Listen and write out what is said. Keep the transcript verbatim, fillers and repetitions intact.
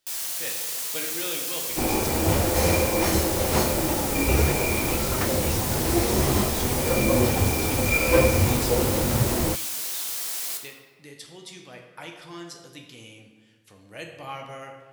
fit, but it really will because they're told to you by icons of the game, from Red Barber